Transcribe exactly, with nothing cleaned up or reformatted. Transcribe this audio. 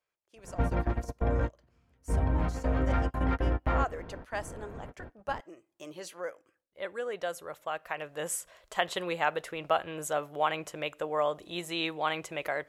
He was also kind of spoiled, so much so that he couldn't be bothered to press an electric button in his room. It really does reflect kind of this tension we have between Buttons of wanting to make the world easy, wanting to make our